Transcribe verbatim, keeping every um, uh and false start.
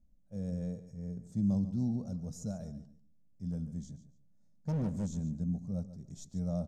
في موضوع الوسائل إلى الفيجن. كل فيجن ديمقراطي اشتراكي